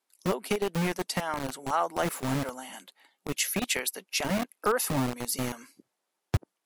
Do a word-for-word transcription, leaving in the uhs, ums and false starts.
Located near the town is Wildlife Wonderland, which features the Giant Earthworm Museum.